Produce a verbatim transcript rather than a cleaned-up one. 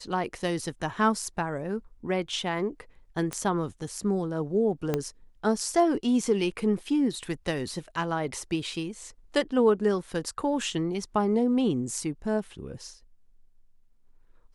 like those of the house sparrow, redshank, and some of the smaller warblers, are so easily confused with those of allied species that Lord Lilford's caution is by no means superfluous.